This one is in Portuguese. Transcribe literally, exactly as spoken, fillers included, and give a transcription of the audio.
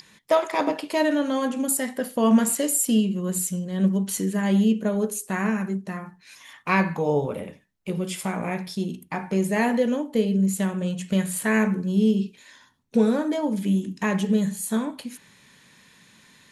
Então acaba que, querendo ou não, é de uma certa forma acessível, assim, né? Não vou precisar ir para outro estado e tal. Agora, eu vou te falar que, apesar de eu não ter inicialmente pensado em ir, quando eu vi a dimensão que